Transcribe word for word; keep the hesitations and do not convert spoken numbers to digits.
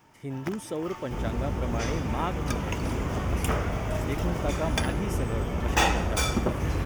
हिंदू सौर पंचांगाप्रमाणें माघ म्हयन्याची सुरवात आसता, देखून ताका 'माघी संवत' अशेंय म्हण्टात.